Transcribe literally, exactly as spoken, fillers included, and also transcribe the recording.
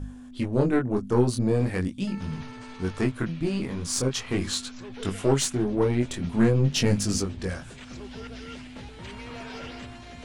He wondered what those men had eaten that they could be in such haste to force their way to grim chances of death.